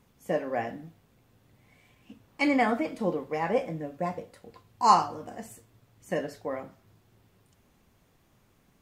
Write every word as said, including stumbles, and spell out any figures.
said a wren. And an elephant told a rabbit, and the rabbit told all of us, said a squirrel.